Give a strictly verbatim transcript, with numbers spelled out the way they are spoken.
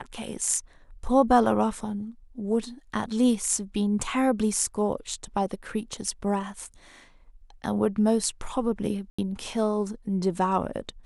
that case, poor Bellerophon would at least have been terribly scorched by the creature's breath, and would most probably have been killed and devoured.